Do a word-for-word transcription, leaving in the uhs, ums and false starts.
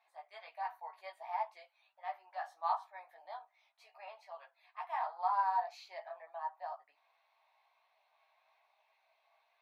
Because I did. I got four kids. I had to. And I've even got some offspring from them. Two grandchildren. I got a lot of shit under my belt to be